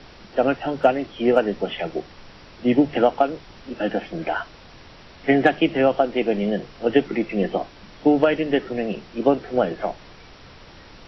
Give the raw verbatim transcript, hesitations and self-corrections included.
입장을 평가하는 기회가 될 것이라고 미국 백악관이 밝혔습니다. 벤사키 백악관 대변인은 어제 브리핑에서 조 바이든 대통령이 이번 통화에서